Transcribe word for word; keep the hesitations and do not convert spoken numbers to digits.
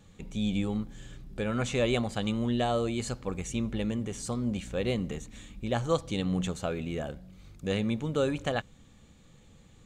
Ethereum, pero no llegaríamos a ningún lado, y eso es porque simplemente son diferentes y las dos tienen mucha usabilidad. Desde mi punto de vista, la